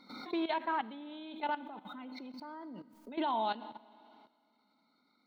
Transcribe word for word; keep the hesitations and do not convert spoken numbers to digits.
ดีอากาศดีกำลังแบบไฮซีซั่นไม่ร้อน